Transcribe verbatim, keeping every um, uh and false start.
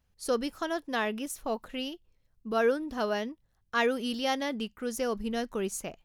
ছবিখনত নাৰ্গিছ ফখৰী, বৰুণ ধৱন আৰু ইলিয়ানা ডিক্ৰুজে অভিনয় কৰিছে।